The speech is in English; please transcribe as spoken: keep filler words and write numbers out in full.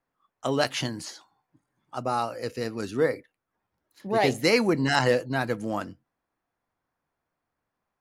elections about if it was rigged. Right. Because they would not have, not have won.